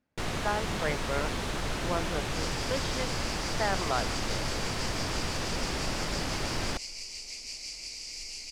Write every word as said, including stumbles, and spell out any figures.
Skyscraper was a suspicious satellite.